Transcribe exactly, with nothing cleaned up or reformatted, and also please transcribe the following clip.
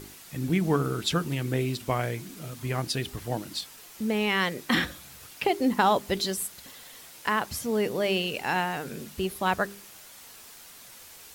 And we were certainly amazed by uh, Beyonce's performance. Man, couldn't help but just absolutely um, be flabbergasted.